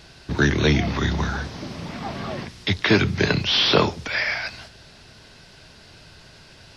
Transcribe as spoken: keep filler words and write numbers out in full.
Relieved we were. It could have been so bad.